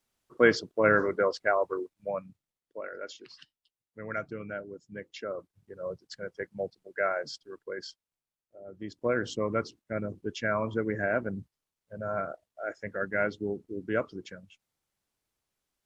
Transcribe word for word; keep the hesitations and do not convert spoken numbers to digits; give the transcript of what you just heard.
replace a player of Odell's caliber with one player. That's just, I mean, we're not doing that with Nick Chubb. You know, it's going to take multiple guys to replace uh, these players. So that's kind of the challenge that we have, and and uh, I think our guys will will be up to the challenge.